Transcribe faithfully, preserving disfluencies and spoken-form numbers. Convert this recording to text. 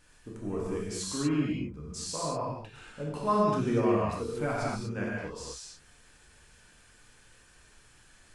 The poor thing screamed and sobbed, and clung to the arms that fastened the necklace.